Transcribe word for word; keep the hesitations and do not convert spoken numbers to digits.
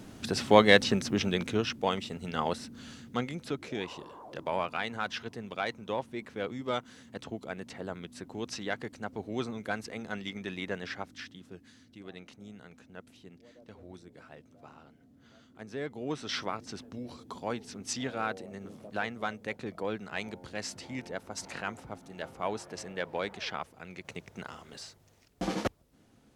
das Vorgärtchen zwischen den Kirschbäumchen hinaus. Man ging zur Kirche. Der Bauer Reinhard schritt den breiten Dorfweg querüber. Er trug eine Tellermütze, kurze Jacke, knappe Hosen und ganz eng anliegende lederne Schaftstiefel, die über den Knien an Knöpfchen der Hose gehalten waren. Ein sehr großes schwarzes Buch, Kreuz und Zierat, in den Leinwanddeckel golden eingepresst, hielt er fast krampfhaft in der Faust des in der Beuge scharf angeknickten Armes.